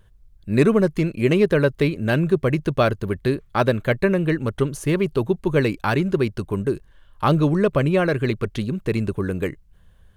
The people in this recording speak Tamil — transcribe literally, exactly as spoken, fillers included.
நிறுவனத்தின் இணையதளத்தை நன்கு படித்துப் பார்த்துவிட்டு, அதன் கட்டணங்கள் மற்றும் சேவை தொகுப்புகளை அறிந்து வைத்துக் கொண்டு, அங்கு உள்ள பணியாளர்களைப் பற்றியும் தெரிந்து கொள்ளுங்கள்.